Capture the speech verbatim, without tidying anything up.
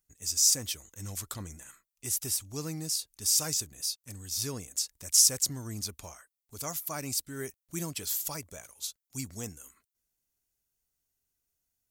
is essential in overcoming them. It's this willingness, decisiveness, and resilience that sets Marines apart. With our fighting spirit, we don't just fight battles, we win them.